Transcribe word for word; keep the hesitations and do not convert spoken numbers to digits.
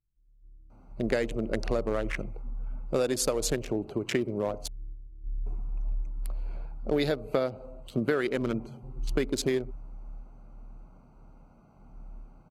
engagement and collaboration. And that is so essential to achieving rights. And we have uh, some very eminent speakers here.